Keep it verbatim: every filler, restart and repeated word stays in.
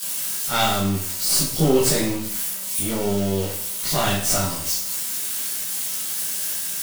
um, supporting your client sounds.